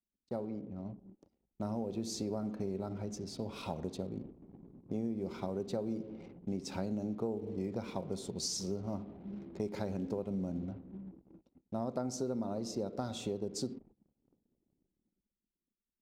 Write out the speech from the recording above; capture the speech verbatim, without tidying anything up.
教育哦，然后我就希望可以让孩子受好的教育，因为有好的教育，你才能够有一个好的锁匙哈，可以开很多的门了。然后当时的马来西亚大学的制